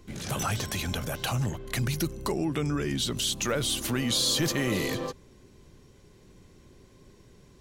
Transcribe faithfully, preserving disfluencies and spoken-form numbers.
The light at the end of that tunnel can be the golden rays of Stress-Free City.